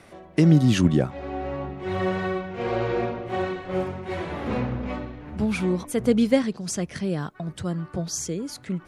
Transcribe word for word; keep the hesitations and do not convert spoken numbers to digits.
Émilie Julia. Bonjour, cet habit vert est consacré à Antoine Poncet, sculpteur